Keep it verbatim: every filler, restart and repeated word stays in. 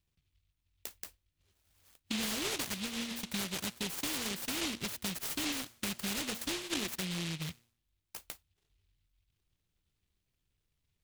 Yayin da a birnin Chicago ake sa ran samun iskar sama ba tare da sanyi mai tsanani ba.